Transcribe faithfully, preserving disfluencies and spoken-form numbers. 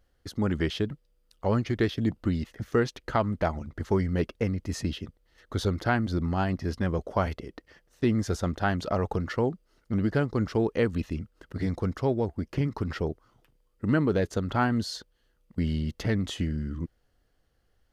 This motivation, I want you to actually breathe. First, calm down before you make any decision, because sometimes the mind is never quieted. Things are sometimes out of control, and we can't control everything. We can control what we can control. Remember that sometimes we tend to